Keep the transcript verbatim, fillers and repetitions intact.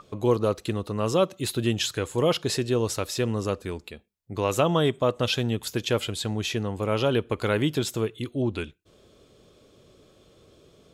гордо откинута назад, и студенческая фуражка сидела совсем на затылке. Глаза мои по отношению к встречавшимся мужчинам выражали покровительство и удаль.